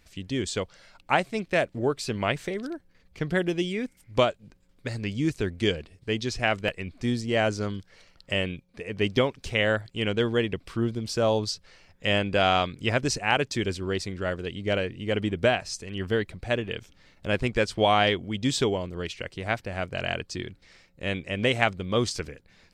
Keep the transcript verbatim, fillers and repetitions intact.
if you do. So I think that works in my favor compared to the youth, but man, the youth are good. They just have that enthusiasm, and they don't care. You know, they're ready to prove themselves. And um, you have this attitude as a racing driver that you gotta you gotta be the best, and you're very competitive. And I think that's why we do so well on the racetrack. You have to have that attitude, and and they have the most of it.